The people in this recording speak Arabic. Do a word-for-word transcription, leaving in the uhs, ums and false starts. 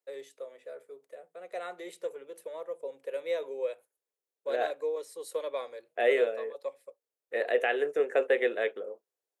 قشطه ومش عارف ايه وبتاع. فانا كان عندي قشطه في البيت في مره، فقمت راميها جواه وانا لا جوه الصوص وانا بعملها، طلعت ايوه طعمها ايوه تحفه. اتعلمت من خالتك الاكل اهو.